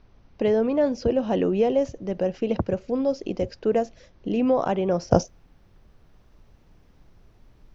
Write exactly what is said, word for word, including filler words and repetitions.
Predominan suelos aluviales de perfiles profundos y texturas limo-arenosas.